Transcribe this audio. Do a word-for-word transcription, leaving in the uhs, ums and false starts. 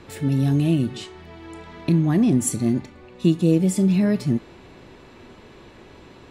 from a young age. In one incident, he gave his inheritance